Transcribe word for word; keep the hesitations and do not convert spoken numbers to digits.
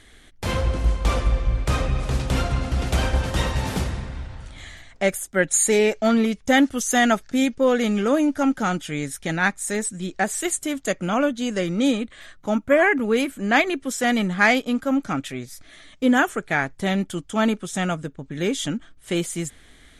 Experts say only ten percent of people in low-income countries can access the assistive technology they need, compared with ninety percent in high-income countries. In Africa, ten to twenty percent of the population faces